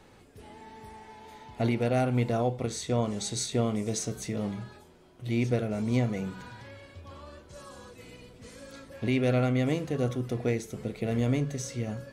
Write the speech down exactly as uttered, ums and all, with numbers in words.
a liberarmi da oppressioni, ossessioni, vessazioni. Libera la mia mente. Libera la mia mente da tutto questo, perché la mia mente sia